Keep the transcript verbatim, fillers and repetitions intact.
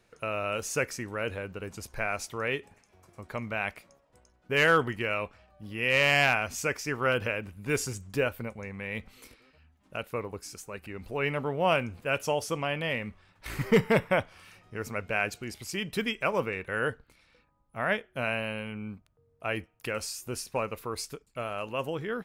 uh, sexy redhead that I just passed, right? Oh, come back. There we go. Yeah, sexy redhead. This is definitely me. That photo looks just like you. Employee number one. That's also my name. Here's my badge. Please proceed to the elevator. All right, and I guess this is probably the first uh, level here.